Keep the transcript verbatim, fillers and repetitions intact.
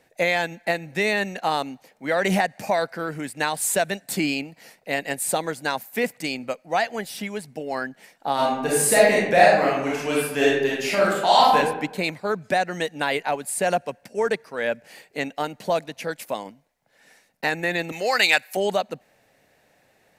And and then um, we already had Parker, who's now seventeen, and, and Summer's now fifteen. But right when she was born, um, the second bedroom, which was the, the church office, became her bedroom at night. I would set up a porta-crib and unplug the church phone. And then in the morning, I'd fold up the